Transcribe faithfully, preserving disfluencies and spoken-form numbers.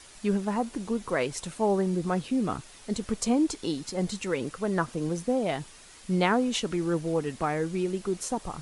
You have had the good grace to fall in with my humour, and to pretend to eat and to drink when nothing was there. Now you shall be rewarded by a really good supper.